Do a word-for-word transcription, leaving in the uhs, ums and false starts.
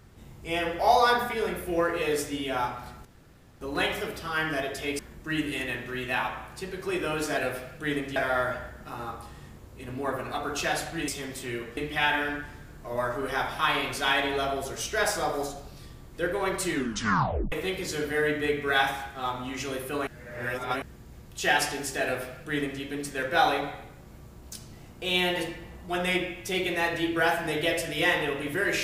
And all I'm feeling for is the, uh, the length of time that it takes to breathe in and breathe out. Typically those that have breathing deep are uh, in a more of an upper chest breathing into in pattern, or who have high anxiety levels or stress levels, they're going to, I think, is a very big breath, um, usually filling their chest instead of breathing deep into their belly. And when they take in that deep breath and they get to the end, it'll be very